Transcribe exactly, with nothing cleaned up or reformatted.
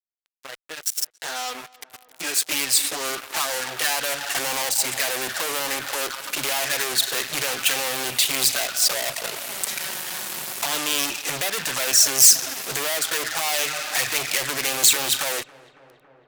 like this, um, U S Bs for power and data, and then also you've got a reprogramming port, P D I headers, but you don't generally need to use that so often. On the embedded devices, with the Raspberry Pi, I think everybody in this room is probably